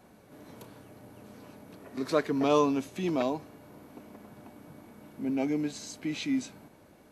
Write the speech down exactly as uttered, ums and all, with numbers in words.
Looks like a male and a female monogamous species.